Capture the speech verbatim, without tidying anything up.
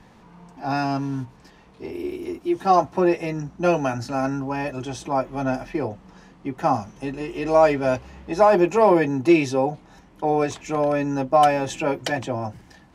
um, you can't put it in no man's land where it'll just like run out of fuel. You can't. It, it, it'll either, it's either drawing diesel or it's drawing the bio stroke veg oil.